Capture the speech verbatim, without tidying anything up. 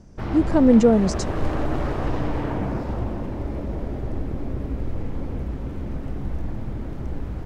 You come and join us too.